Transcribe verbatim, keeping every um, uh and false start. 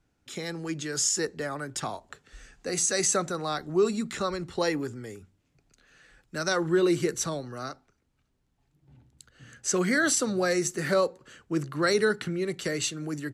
can we just sit down and talk? They say something like, will you come and play with me? Now that really hits home, right? So here are some ways to help with greater communication with your